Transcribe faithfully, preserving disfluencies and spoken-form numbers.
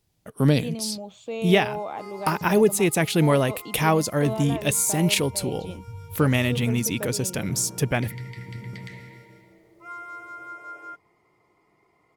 Tiene un remains. Yeah. museo, hay I, lugares I para would say tomar it's actually more fotos like y cows tienes are toda la the libertad de essential irte tool allí. for Es managing súper, these súper lindo. ecosystems to benefit.